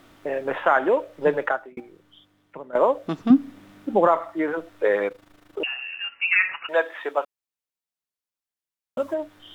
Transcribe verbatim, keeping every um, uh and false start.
ε, μεσάλιο, δεν είναι κάτι τρομερό. Mm-hmm. Υπογράφει ε, μια της